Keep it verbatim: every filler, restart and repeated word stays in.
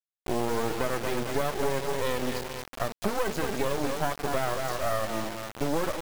or that are being dealt with. And um, two ones as well, we talked about um, the word